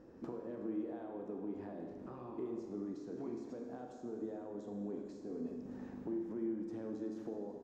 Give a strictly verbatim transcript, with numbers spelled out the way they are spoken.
put every hour that we had oh. into the research. We spent absolutely hours on weeks doing it. We've reused houses for